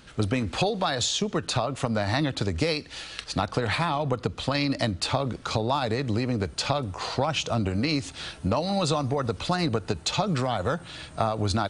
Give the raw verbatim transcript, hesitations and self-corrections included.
was being pulled by a super tug from the hangar to the gate. It's not clear how, but the plane and tug collided, leaving the tug crushed underneath. No one was on board the plane, but the tug driver uh, was not